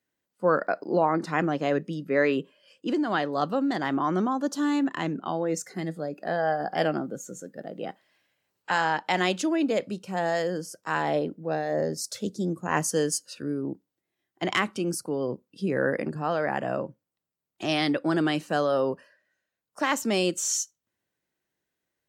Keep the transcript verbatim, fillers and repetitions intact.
for a long time. Like I would be very, even though I love them and I'm on them all the time, I'm always kind of like, uh, I don't know, this is a good idea. Uh, and I joined it because I was taking classes through an acting school here in Colorado. And one of my fellow classmates